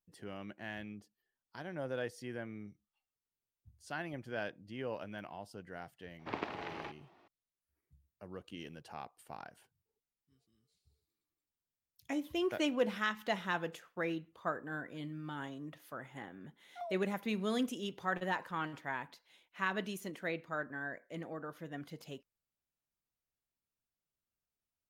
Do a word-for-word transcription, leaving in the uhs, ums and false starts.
to him. And I don't know that I see them signing him to that deal and then also drafting a, a rookie in the top five. I think that, they would have to have a trade partner in mind for him. They would have to be willing to eat part of that contract, have a decent trade partner in order for them to take.